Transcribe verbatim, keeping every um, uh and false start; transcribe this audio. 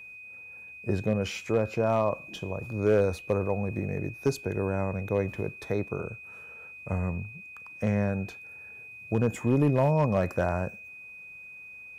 is going to stretch out to like this, but it'll only be maybe this big around and going to a taper. Um, and when it's really long like that,